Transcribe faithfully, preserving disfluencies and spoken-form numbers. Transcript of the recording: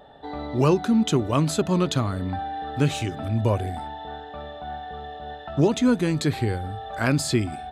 Welcome to Once Upon a Time, the Human Body. What you are going to hear and see